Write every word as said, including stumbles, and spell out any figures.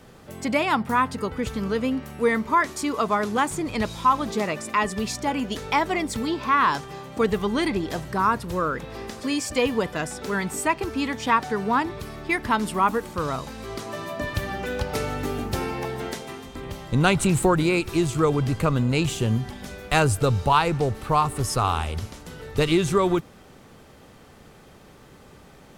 Today on Practical Christian Living, we're in part two of our lesson in apologetics as we study the evidence we have for the validity of God's Word. Please stay with us. We're in Second Peter chapter one. Here comes Robert Furrow. In nineteen forty-eight, Israel would become a nation as the Bible prophesied, that Israel would